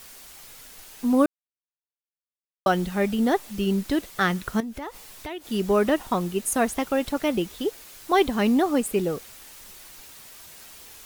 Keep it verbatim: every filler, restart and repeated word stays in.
মোৰ বন্ধৰ দিনত দিনটোত আঠ ঘণ্টা তাৰ কীবৰ্ডত সংগীত চৰ্চা কৰি থকা দেখি মই ধন্য হৈছিলোঁ।